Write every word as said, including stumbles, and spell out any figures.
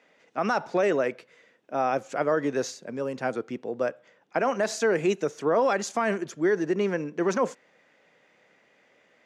On that play, like uh, I've I've argued this a million times with people, but I don't necessarily hate the throw. I just find it's weird they didn't even there was no